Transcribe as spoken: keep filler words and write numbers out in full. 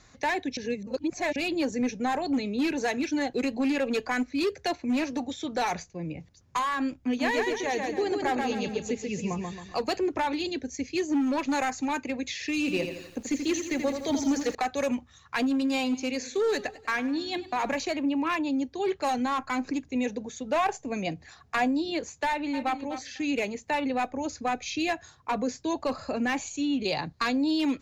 отвечание за международный мир, за мирное урегулирование конфликтов между государствами. А я изучаю другое направление пацифизма. В этом направлении пацифизм можно рассматривать шире. Пацифисты, вот в том смысле, в котором они меня интересуют, они обращали внимание не только на конфликты между государствами, они ставили вопрос шире, они ставили вопрос вообще об истоках насилия. Они